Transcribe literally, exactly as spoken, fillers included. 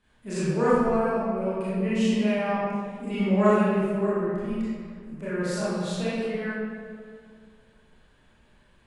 Is it worthwhile? Will it convince you now any more than before to repeat that there is some mistake here?